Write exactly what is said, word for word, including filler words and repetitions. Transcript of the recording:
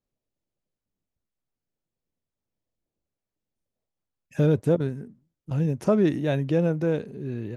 Evet tabii. Aynen tabii yani genelde